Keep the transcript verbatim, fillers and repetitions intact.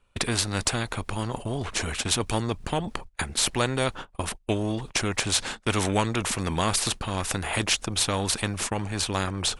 It is an attack upon all churches, upon the pomp and splendor of all churches that have wandered from the Master's path and hedged themselves in from his lambs.